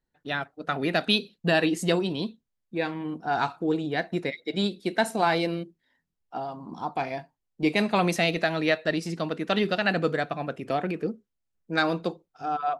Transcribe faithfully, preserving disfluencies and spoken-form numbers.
yang aku ketahui, tapi dari sejauh ini yang uh, aku lihat gitu ya. Jadi kita selain um, apa ya? Jadi kan kalau misalnya kita ngelihat dari sisi kompetitor juga kan ada beberapa kompetitor gitu. Nah untuk uh,